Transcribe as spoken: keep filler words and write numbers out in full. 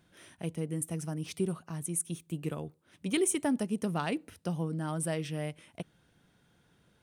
A je to jeden z tzv. Štyroch ázijských tigrov. Videli ste tam takýto vibe toho naozaj, že